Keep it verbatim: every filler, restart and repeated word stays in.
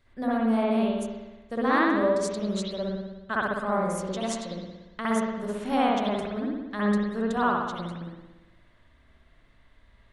Knowing their names, the landlord distinguished them, at the coroner's suggestion, as the fair gentleman and the dark gentleman.